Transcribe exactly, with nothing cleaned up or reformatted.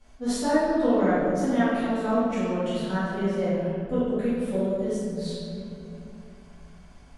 The stable door opens and out comes old George as hearty as ever, but looking full of business.